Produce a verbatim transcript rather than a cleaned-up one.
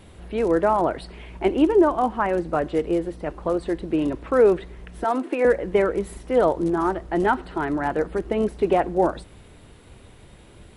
fewer dollars. And even though Ohio's budget is a step closer to being approved, some fear there is still not enough time, rather, for things to get worse.